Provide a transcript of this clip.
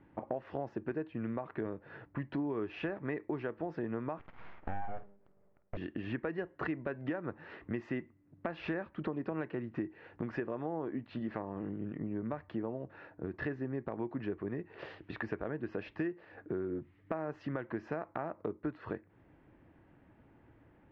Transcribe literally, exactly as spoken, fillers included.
En France, c'est peut-être une marque euh, plutôt euh, chère, mais au Japon, c'est une marque, je vais pas dire très bas de gamme, mais c'est pas cher tout en étant de la qualité. Donc c'est vraiment utile, enfin une, une marque qui est vraiment euh, très aimée par beaucoup de Japonais, puisque ça permet de s'acheter euh, pas si mal que ça à euh, peu de frais.